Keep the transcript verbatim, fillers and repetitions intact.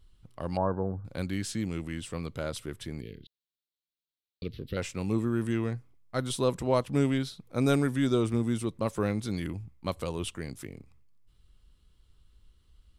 are Marvel and D C movies from the past fifteen years. I'm not a professional movie reviewer. I just love to watch movies and then review those movies with my friends and you, my fellow screen fiend.